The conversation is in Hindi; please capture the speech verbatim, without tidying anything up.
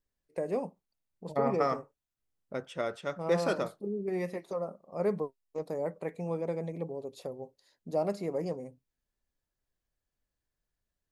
था जो, उस पे भी हाँ गए हाँ। थे। अच्छा अच्छा, कैसा हाँ था? उस पे भी गए थे थोड़ा। अरे बढ़िया था यार, ट्रैकिंग वगैरह करने के लिए बहुत अच्छा है वो। जाना चाहिए भाई हमें।